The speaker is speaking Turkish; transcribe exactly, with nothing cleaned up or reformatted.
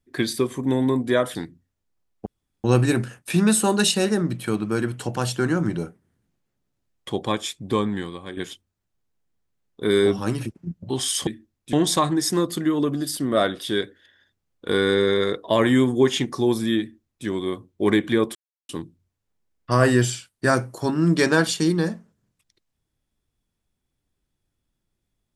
Christopher Nolan'ın diğer film. Olabilirim. Filmin sonunda şeyle mi bitiyordu? Böyle bir topaç dönüyor muydu? Topaç dönmüyordu, hayır. Ee, O hangi film? o son, son sahnesini hatırlıyor olabilirsin belki. Ee, Are you watching closely diyordu. O repliği hatırlıyorsun. Hayır. Ya konunun genel şeyi ne?